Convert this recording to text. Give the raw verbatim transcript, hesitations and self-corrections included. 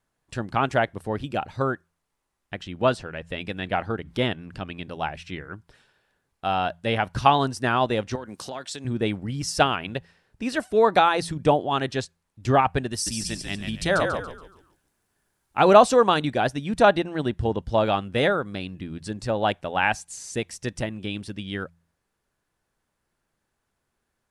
term contract before he got hurt. Actually, he was hurt, I think, and then got hurt again coming into last year. Uh, they have Collins now. They have Jordan Clarkson, who they re-signed. These are four guys who don't want to just drop into the season, the season and, and be terrible. terrible. I would also remind you guys that Utah didn't really pull the plug on their main dudes until like the last six to ten games of the year.